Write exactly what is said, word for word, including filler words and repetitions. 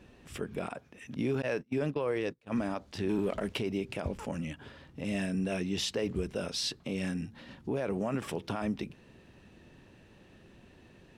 forgot. You had you and Gloria had come out to Arcadia, California, and uh, you stayed with us, and we had a wonderful time together.